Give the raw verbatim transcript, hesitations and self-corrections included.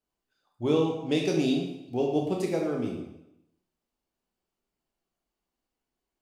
We'll make a meme. We'll, we'll put together a meme.